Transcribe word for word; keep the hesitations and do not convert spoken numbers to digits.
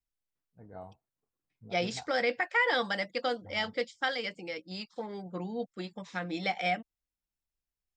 Legal. E aí Imagina. explorei pra caramba, né? Porque quando- é o Aham. que eu te falei, assim, é, ir com um grupo, ir com família é